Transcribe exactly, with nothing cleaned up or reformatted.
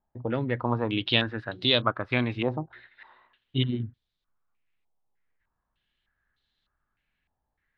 en Colombia, cómo se liquidan cesantías, vacaciones y eso. Y